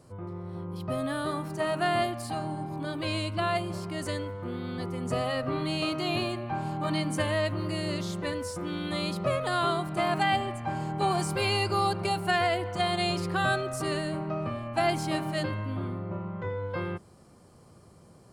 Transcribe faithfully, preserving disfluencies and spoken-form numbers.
Ich bin auf der Weltsuche nach mir Gleichgesinnten mit denselben Ideen und denselben Gespinsten. Ich bin auf der Welt, wo es mir gut gefällt, denn ich konnte welche finden.